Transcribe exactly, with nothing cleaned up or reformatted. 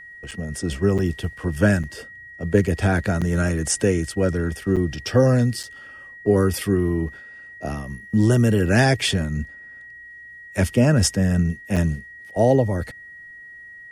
is really to prevent a big attack on the United States, whether through deterrence or through um, limited action. Afghanistan and all of our